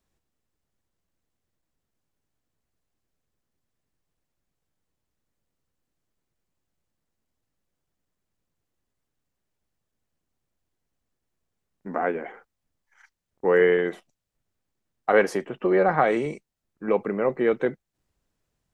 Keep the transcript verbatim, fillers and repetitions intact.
Vaya, pues, a ver, si tú estuvieras ahí, lo primero que yo te